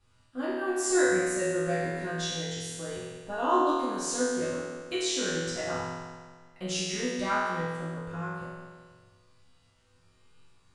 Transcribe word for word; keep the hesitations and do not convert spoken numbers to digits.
I'm not certain, said Rebecca conscientiously, but I'll look in the circular. It's sure to tell. And she drew the document from her pocket.